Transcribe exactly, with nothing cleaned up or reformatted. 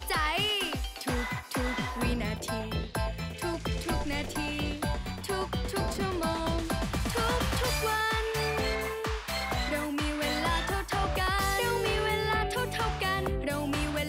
ใจทุกทุกวินาทีทุกทุกนาทีทุกทุกชั่วโมงทุกทุกวันเรามีเวลาเท่าเท่ากันเรามีเวลาเท่าเท่ากันเรามีเว